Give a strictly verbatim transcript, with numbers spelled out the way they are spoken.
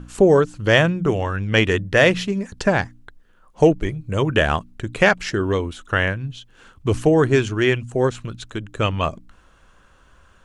Fourth Van Dorn made a dashing attack, hoping, no doubt, to capture Rosecrans before his reinforcements could come up.